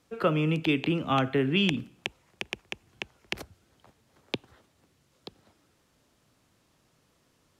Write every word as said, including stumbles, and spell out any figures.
communicating artery.